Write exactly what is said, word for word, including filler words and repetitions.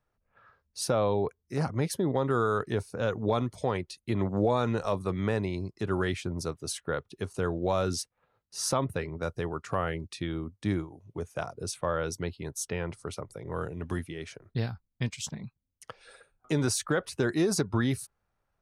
So, yeah, it makes me wonder if at one point in one of the many iterations of the script, if there was something that they were trying to do with that as far as making it stand for something or an abbreviation. Yeah, interesting. In the script, there is a brief